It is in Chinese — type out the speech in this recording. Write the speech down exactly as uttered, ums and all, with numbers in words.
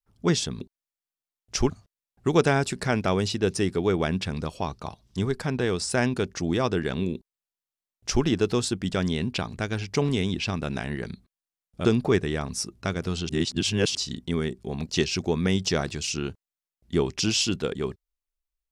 为什么？除了如果大家去看达文西的这个未完成的画稿，你会看到有三个主要的人物，处理的都是比较年长，大概是中年以上的男人，尊贵的样子，大概都是也是时期，因为我们解释过 Magi 就是有知识的，有